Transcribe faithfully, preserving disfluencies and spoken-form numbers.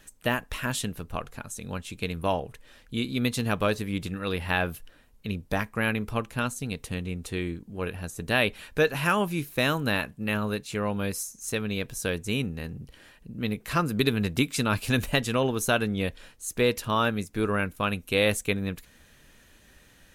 that passion for podcasting once you get involved? You, you mentioned how both of you didn't really have any background in podcasting. It turned into what it has today. But how have you found that now that you're almost seventy episodes in? And I mean, it comes a bit of an addiction, I can imagine. All of a sudden, your spare time is built around finding guests, getting them to...